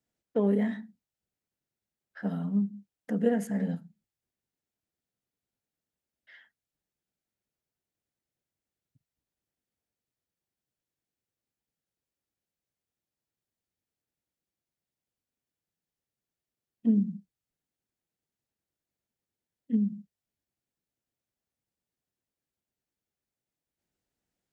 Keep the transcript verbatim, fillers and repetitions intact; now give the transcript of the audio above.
Tôi á? Không, tôi biết làm sao được. Ừm. Ừm.